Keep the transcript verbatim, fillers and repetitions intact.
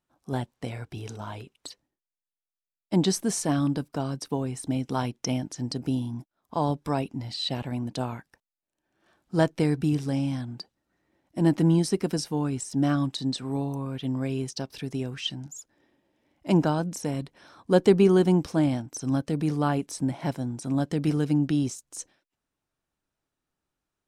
"Let there be light." And just the sound of God's voice made light dance into being, all brightness shattering the dark. "Let there be land." And at the music of his voice, mountains roared and raised up through the oceans. And God said, "Let there be living plants, and let there be lights in the heavens, and let there be living beasts,